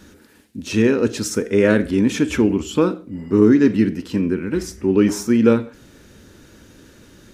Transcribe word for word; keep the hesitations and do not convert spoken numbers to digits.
C açısı eğer geniş açı olursa böyle bir dik indiririz. Dolayısıyla